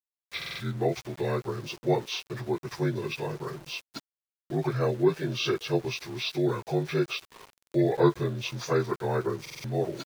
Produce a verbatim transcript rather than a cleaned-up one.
view multiple diagrams at once and to work between those diagrams. We'll look at how working sets help us to restore our context, or open some favourite diagrams to model.